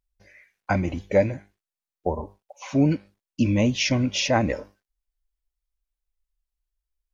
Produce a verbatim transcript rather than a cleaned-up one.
americana por Funimation Channel.